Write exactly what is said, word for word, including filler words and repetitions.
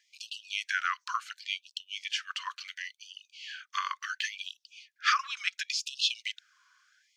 laid that out perfectly with the way that you were talking about uh, Arcane. How do we make the distinction between